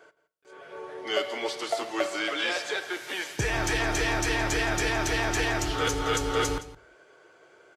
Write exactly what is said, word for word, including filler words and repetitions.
Я думал, что все будет заебись. Блять, это пиздец.